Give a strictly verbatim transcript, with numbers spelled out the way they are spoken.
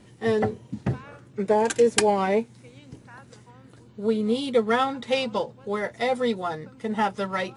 And that is why we need a round table where everyone can have the right